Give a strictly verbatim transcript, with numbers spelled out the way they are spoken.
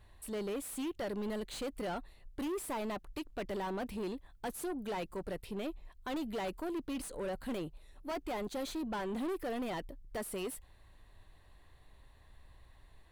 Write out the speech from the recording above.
असलेले C terminal क्षेत्र presynaptic पटलामधील अचूक ग्लायकोप्रथिने आणि ग्लायकोलिपिड्स ओळखणे व त्यांच्याशी बांधणी करण्यात तसेच